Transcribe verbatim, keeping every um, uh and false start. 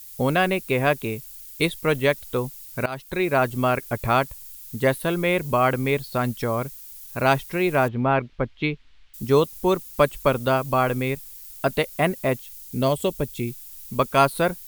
ਉਨ੍ਹਾਂ ਨੇ ਕਿਹਾ ਕਿ ਇਸ ਪ੍ਰੋਜੈਕਟ ਤੋਂ ਰਾਸ਼ਟਰੀ ਰਾਜਮਾਰਗ ਅਠਾਹਠ, ਜੈਸਲਮੇਰ ਬਾੜਮੇਰ ਸਾਂਚੌਰ, ਰਾਸ਼ਟਰੀ ਰਾਜਮਾਰਗ ਪੱਚੀ, ਜੋਧਪੁਰ ਪਚਪਰਦਾ ਬਾੜਮੇਰ ਅਤੇ ਐੱਨ ਐੱਚ ਨੌਂ ਸੌ ਪੱਚੀ ਬਕਾਸਰ